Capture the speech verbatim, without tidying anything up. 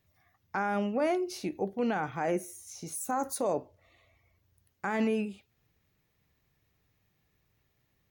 And when she opened her eyes, she sat up. Annie